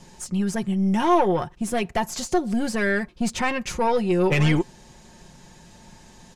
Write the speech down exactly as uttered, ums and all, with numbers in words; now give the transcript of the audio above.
And he was like, no. He's like, that's just a loser. He's trying to troll you. And he